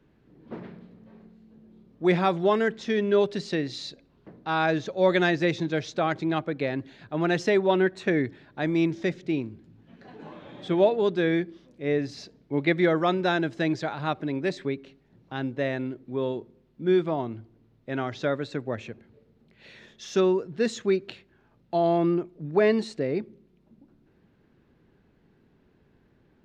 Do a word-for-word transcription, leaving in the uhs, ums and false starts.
We have one or two notices as organizations are starting up again. And when I say one or two, I mean fifteen. So what we'll do is we'll give you a rundown of things that are happening this week, and then we'll move on in our service of worship. So this week on Wednesday,